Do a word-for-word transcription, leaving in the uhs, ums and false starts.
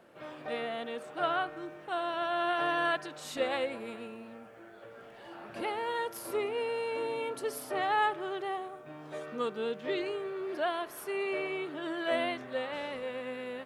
and it's hard to change. Can't seem to settle down, but the dreams I've seen lately